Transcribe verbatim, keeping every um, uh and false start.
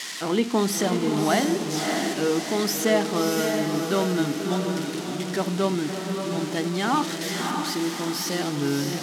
Alors les concerts de Noël, euh, concerts euh, d'hommes, du cœur d'homme montagnard, c'est le concert de